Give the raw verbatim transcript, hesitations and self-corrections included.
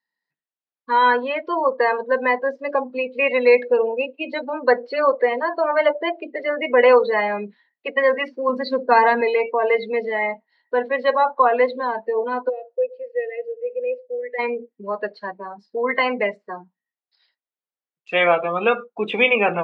हाँ, ये तो होता है, मतलब मैं तो इसमें कंप्लीटली रिलेट करूंगी कि जब हम बच्चे होते हैं ना तो हमें लगता है कितने जल्दी बड़े हो जाए हम, कितने जल्दी स्कूल से छुटकारा मिले, कॉलेज में जाए। पर फिर जब आप कॉलेज में आते हो ना तो आपको एक चीज रियलाइज होती है कि नहीं, स्कूल टाइम बहुत अच्छा था, स्कूल टाइम बेस्ट था। सही बात है, मतलब कुछ भी नहीं करना